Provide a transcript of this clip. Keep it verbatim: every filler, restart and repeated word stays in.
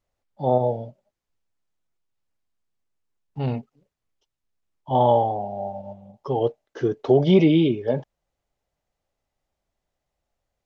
어, 음, 어, 그, 어- 그 독일이